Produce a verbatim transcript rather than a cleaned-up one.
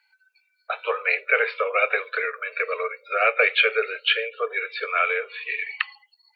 Attualmente restaurata e ulteriormente valorizzata, eccede del centro direzionale alfieri.